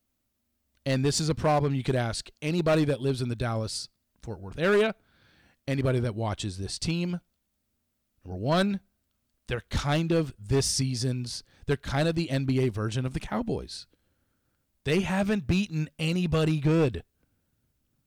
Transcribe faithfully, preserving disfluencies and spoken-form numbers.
And this is a problem you could ask anybody that lives in the Dallas-Fort Worth area, anybody that watches this team. Number one, they're kind of this season's, they're kind of the N B A version of the Cowboys. They haven't beaten anybody good.